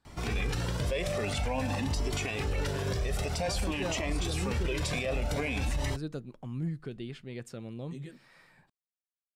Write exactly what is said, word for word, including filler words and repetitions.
Vapor is drawn into the chamber. If the test fluid changes from blue to yellow green. Az ötlet a működés, még egyszer mondom. Igen.